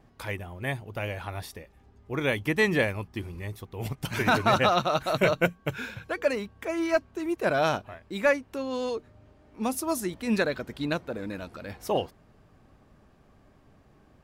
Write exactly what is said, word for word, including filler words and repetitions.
階段をねお互い話して俺らいけてんじゃないのっていうふうにねちょっと思ったというねだから一回やってみたら、はい、意外とますますいけんじゃないかって気になったらよねなんかね。そう